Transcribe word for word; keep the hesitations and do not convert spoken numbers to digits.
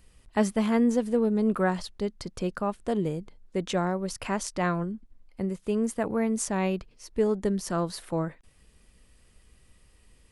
As the hands of the women grasped it to take off the lid, the jar was cast down, and the things that were inside spilled themselves forth.